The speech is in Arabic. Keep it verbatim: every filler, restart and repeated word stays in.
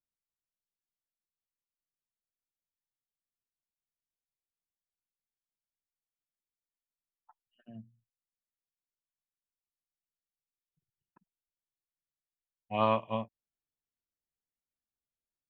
مم. اه اه.